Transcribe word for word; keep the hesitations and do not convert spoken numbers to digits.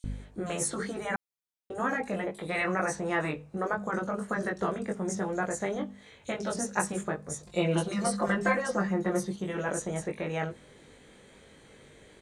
me sugirieron, no era que, le, que quería una reseña de, no me acuerdo, creo que fue el de Tommy, que fue mi segunda reseña. Entonces así fue, pues en los mismos comentarios la gente me sugirió las reseñas que querían